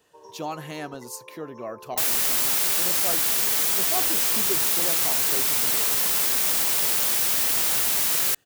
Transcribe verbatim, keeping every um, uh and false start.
John Hamm as a security guard talking. And it's like, it's not just stupid, silly conversation.